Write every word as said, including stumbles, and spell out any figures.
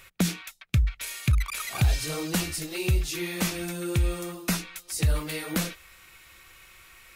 I don't need to need you. Tell me what